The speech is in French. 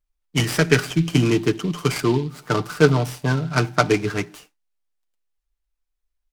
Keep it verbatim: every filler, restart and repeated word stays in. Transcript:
il s'aperçut qu'il n'était autre chose qu'un très ancien alphabet grec.